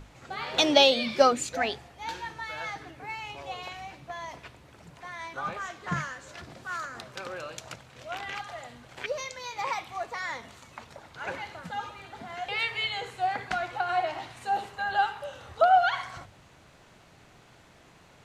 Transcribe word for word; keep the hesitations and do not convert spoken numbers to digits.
and they go straight. Nice. Oh my gosh, you're fine. Not really. What happened? You hit me in the head four times. I hit Sophie in the head. You hit me to serve like Kaya. So stood up.